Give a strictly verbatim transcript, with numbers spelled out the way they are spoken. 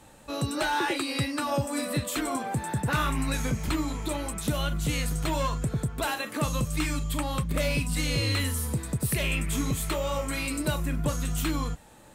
Lying, always the truth. I'm living proof, don't judge this book by the cover, few torn pages. Same true story, nothing but the truth.